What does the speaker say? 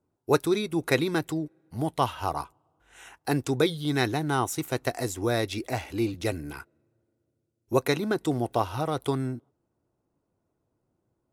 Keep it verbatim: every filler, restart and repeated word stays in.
وتريد كلمة مطهرة أن تبين لنا صفة أزواج أهل الجنة. وكلمة مطهرة